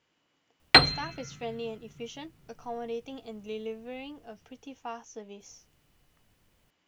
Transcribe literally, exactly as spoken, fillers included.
The staff is friendly and efficient, accommodating and delivering a pretty fast service.